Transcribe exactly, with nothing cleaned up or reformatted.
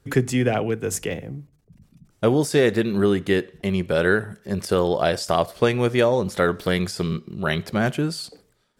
you could do that with this game. I will say I didn't really get any better until I stopped playing with y'all and started playing some ranked matches.